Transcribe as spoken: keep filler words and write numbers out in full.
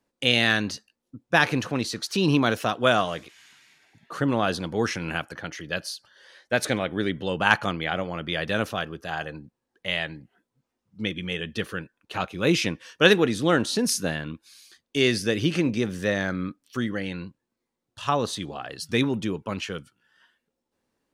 And back in twenty sixteen, he might have thought, well, like criminalizing abortion in half the country, that's that's going to like really blow back on me. I don't want to be identified with that, and and maybe made a different calculation. But I think what he's learned since then is that he can give them free rein policy wise. They will do a bunch of